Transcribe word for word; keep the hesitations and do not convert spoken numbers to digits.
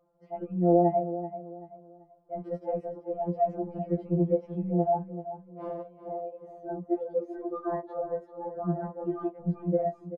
So thank you so much for this.